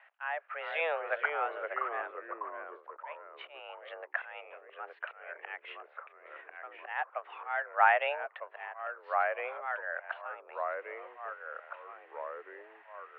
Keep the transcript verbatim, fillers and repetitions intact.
I presume the cause of the crab was a great change in the kind of muscular action, from that of hard riding to that of harder climbing.